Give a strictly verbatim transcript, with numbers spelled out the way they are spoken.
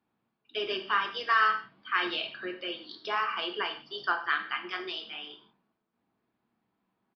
你哋快啲啦，太爺佢哋而家喺荔枝角站等緊你哋